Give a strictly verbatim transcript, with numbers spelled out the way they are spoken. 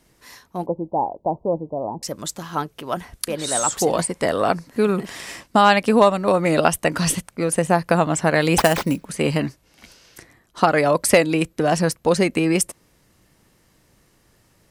Onko sitä, tai suositellaan semmoista hankkivan pienille lapsille? Suositellaan, kyllä. Mä oon ainakin huomannut omien lasten kanssa, että kyllä se sähköhammasharja lisäsi niin kuin siihen harjaukseen liittyvää sellaista positiivista.